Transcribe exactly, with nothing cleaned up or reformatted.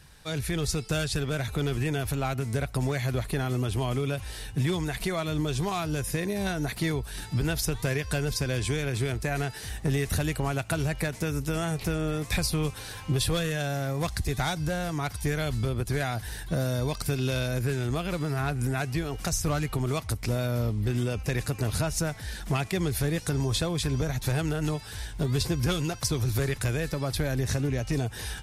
ألفين وستة عشر البارح كنا بدينا في العدد رقم واحد وحكينا على المجموعة الأولى. اليوم نحكيو على المجموعة الثانية، نحكيو بنفس الطريقة نفس الأجواء الأجواء متاعنا اللي تخليكم على الأقل هكا تحسوا بشوية وقت يتعدى مع اقتراب بطبيعة وقت أذان المغرب. نعديو نقصروا عليكم الوقت بطريقتنا الخاصة مع كامل الفريق المشوش. البارح تفهمنا أنه باش نبدأ نقصوا في الفريق هذا، وبعد شوية اللي خلوا لي يعطينا